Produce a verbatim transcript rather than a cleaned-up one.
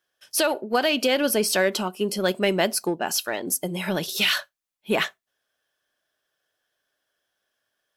So what I did was I started talking to like my med school best friends and they were like, yeah, yeah.